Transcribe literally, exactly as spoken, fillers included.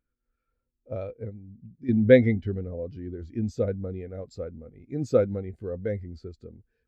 Uh, and in banking terminology, there's inside money and outside money. Inside money for a banking system